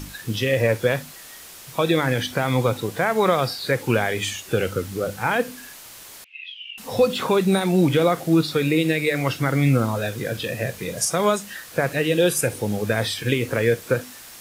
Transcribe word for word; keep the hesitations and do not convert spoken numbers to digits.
dzsehebe hagyományos támogató tábora az szekuláris törökökből állt, Hogy, hogy nem úgy alakulsz, hogy lényegében most már minden a Levi a dzsehepére szavaz, tehát egy ilyen összefonódás létrejött